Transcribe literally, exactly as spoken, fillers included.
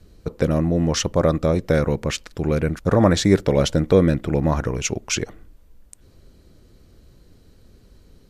Tavoitteena on muun muassa parantaa Itä-Euroopasta tulleiden romanisiirtolaisten toimeentulomahdollisuuksia.